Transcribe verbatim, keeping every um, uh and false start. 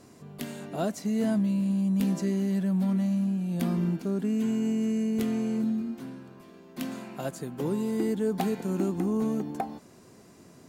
আছি আমি নিজের মনে অন্তরীণ, আছে বইয়ের ভেতর ভূত।